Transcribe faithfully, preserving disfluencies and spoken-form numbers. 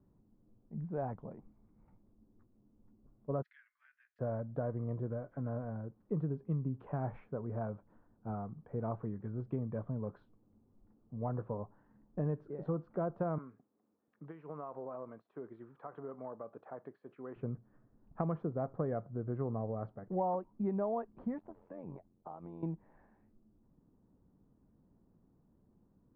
Exactly. Well, that's good. I'm glad that uh, diving into that and uh, into this indie cache that we have um, paid off for you, because this game definitely looks wonderful, and it's yeah. so it's got um, visual novel elements to it, because you've talked a bit more about the tactics situation. How much does that play up, the visual novel aspect? Well, you know what? Here's the thing. I mean,